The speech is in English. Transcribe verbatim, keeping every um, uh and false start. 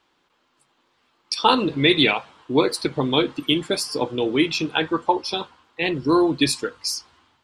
Tun Media works to promote the interests of Norwegian agriculture and rural districts.